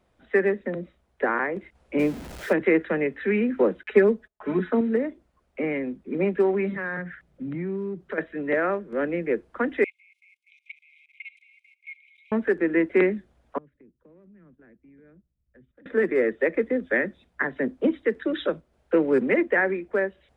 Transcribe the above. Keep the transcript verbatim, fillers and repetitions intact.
citizens died. In twenty twenty-three, was killed gruesomely. And even though we have new personnel running the country, responsibility of the government of Liberia, especially the executive branch, as an institution. So we made that request